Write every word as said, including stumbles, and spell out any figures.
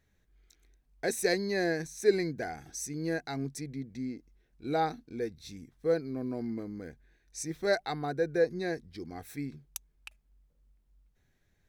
Esia nye silinda si nye aŋutiɖiɖi la le dzi ƒe nɔnɔme me si ƒe amadede nye dzomafi.